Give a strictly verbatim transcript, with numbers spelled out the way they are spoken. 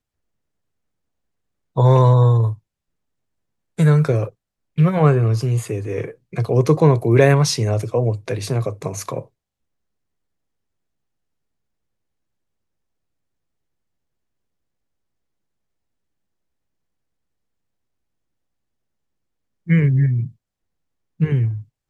ああ。え、なんか、今までの人生で、なんか男の子羨ましいなとか思ったりしなかったんですか？うんうん。うん。